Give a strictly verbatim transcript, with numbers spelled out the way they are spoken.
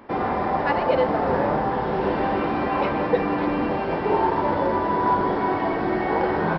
I think it is over.